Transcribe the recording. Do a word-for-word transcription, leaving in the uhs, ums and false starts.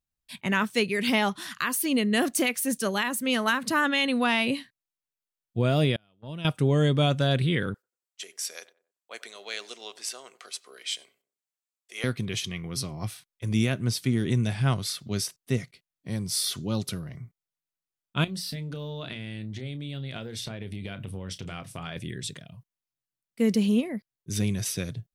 And I figured, hell, I seen enough Texas to last me a lifetime anyway. Well, yeah, won't have to worry about that here, Jake said, wiping away a little of his own perspiration. The air conditioning was off, and the atmosphere in the house was thick and sweltering. I'm single, and Jamie on the other side of you got divorced about five years ago. Good to hear, Zaina said,